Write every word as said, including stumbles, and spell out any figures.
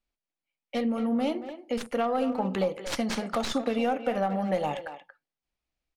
El monument es troba incomplet, sense el cos superior per damunt de l'arc.